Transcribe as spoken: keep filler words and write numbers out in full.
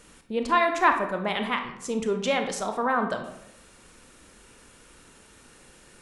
The entire traffic of Manhattan seemed to have jammed itself around them.